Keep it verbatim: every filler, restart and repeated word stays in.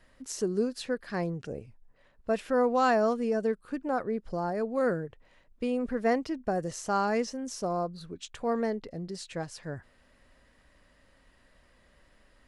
salutes her kindly, but for a while the other could not reply a word, being prevented by the sighs and sobs which torment and distress her.